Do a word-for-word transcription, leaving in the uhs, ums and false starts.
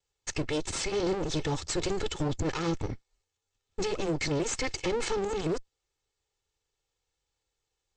Das Gebiet zählen jedoch zu den bedrohten Arten. Die Inclisted Mphamulius